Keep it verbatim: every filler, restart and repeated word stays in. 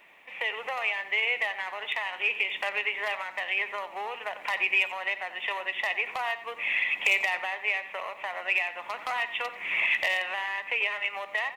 سه روز آینده در نوار شرقی کشور به ویژه در منطقه زابل و پدیده غالب وزش باد شدید خواهد بود که در بعضی از ساعات سبب گرد و خاک خواهد شد و طی همین مدت